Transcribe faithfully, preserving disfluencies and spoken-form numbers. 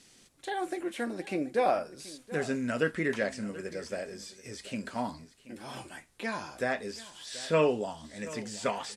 Which I don't think Return of the King does. There's another Peter Jackson movie that does that, is, is King Kong. Oh my god. That is so long, and it's exhausting.